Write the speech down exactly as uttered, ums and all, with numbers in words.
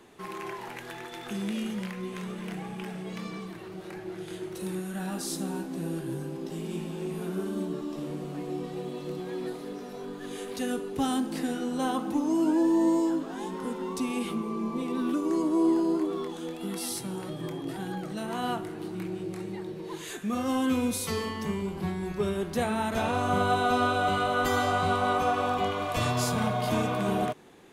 Ini terasa terhenti-henti depan kelabu pedih memilu, bukan lagi menusuk tubuh berdarah.